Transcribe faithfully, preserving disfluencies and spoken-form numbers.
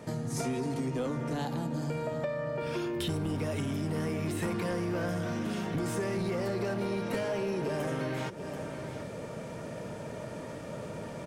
するのかな。君がいない世界は無声映画みたいだ。